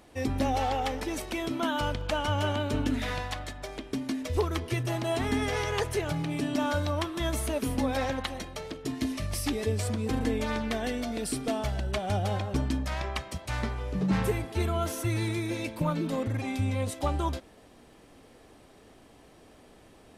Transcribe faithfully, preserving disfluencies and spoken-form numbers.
Detalles que matan, porque tenerte a mi lado me hace fuerte. Si eres mi reina y mi espada, te quiero así cuando ríes, cuando